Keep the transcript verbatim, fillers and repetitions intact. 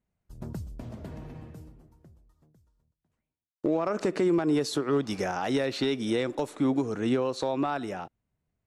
wararka ka imanaya Sacuudiga ayaa sheegaya in qofkii ugu horeeyay oo Soomaaliya